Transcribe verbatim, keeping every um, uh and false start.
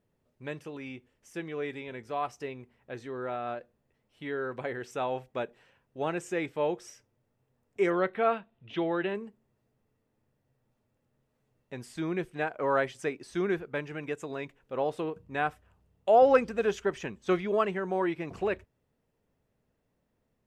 mentally stimulating and exhausting as you're uh, here by yourself. But want to say, folks, Erica, Jordan, and soon if Neff, or I should say soon if Benjamin gets a link, but also Neff, all linked in the description. So if you want to hear more, you can click